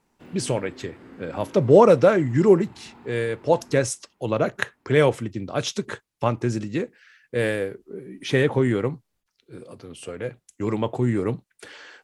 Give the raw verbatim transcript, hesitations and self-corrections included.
bir sonraki hafta. Bu arada Euroleague podcast olarak Playoff Ligi'nde açtık. Fantezi Ligi. Şeye koyuyorum. Adını söyle. Yoruma koyuyorum.